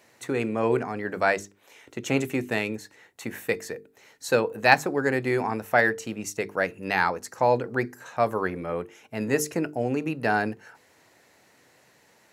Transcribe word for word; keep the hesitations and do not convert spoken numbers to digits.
to a mode on your device to change a few things to fix it. So that's what we're going to do on the Fire T V Stick right now. It's called recovery mode, and this can only be done